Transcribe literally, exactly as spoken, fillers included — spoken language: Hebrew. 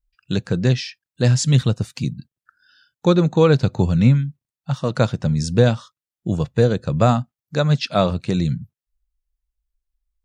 לקדש, להסמיך לתפקיד. קודם כל את הכהנים, אחר כך את המזבח, ובפרק הבא גם את שאר הכלים.